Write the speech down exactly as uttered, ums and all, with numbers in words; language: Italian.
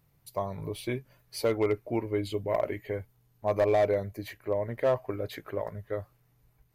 Spostandosi, segue le curve isobariche, ma dall'area anticiclonica a quella ciclonica.